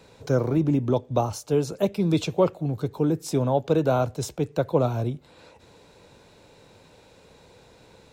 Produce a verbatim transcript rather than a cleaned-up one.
terribili blockbusters, ecco invece qualcuno che colleziona opere d'arte spettacolari